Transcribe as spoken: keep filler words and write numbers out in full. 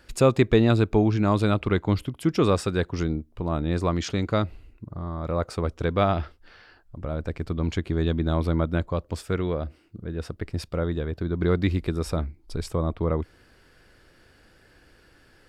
chcel tie peniaze použiť naozaj na tú rekonštrukciu, čo v zásade akože podľa nie je zlá myšlienka. A relaxovať treba a práve takéto domčeky vedia byť naozaj mať nejakú atmosféru a vedia sa pekne spraviť a vie to byť dobrý oddych, keď zasa cestovať na tú Oravu.